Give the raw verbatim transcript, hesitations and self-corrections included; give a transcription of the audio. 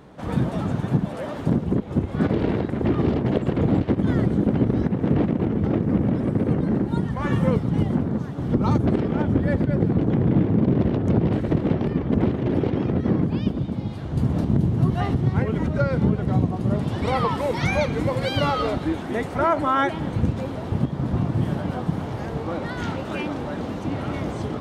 Ik vraag maar.